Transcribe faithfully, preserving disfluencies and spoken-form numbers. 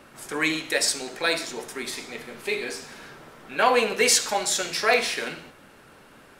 three decimal places or three significant figures, knowing this concentration